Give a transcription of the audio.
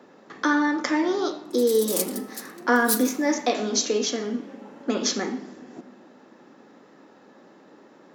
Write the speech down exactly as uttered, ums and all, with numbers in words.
Um, currently in um, business administration management.